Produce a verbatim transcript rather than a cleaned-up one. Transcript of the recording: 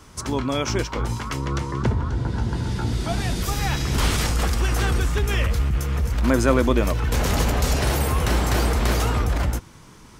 з клубною шишкою. Вперед, вперед! Лицем до стіни! Ми взяли будинок.